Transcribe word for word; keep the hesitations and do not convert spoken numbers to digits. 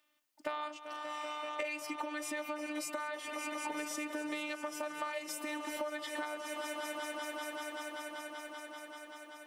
Tá. Eis que comecei a fazer estágios, eu comecei também a passar mais tempo fora de casa.